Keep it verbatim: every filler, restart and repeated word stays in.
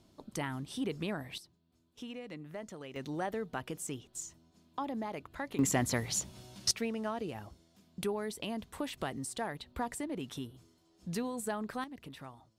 down heated mirrors, heated and ventilated leather bucket seats, automatic parking sensors, streaming audio, doors and push-button start proximity key, dual zone climate control,